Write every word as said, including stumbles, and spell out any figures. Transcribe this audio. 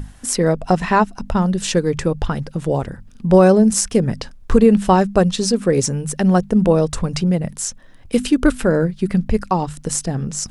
Syrup of half a pound of sugar to a pint of water. Boil and skim it. Put in five bunches of raisins and let them boil twenty minutes. If you prefer, you can pick off the stems.